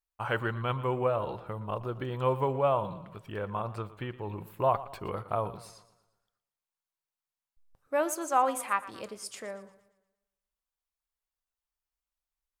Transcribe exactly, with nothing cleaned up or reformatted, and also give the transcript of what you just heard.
I remember well her mother being overwhelmed with the amount of people who flocked to her house. Rose was always happy, it is true.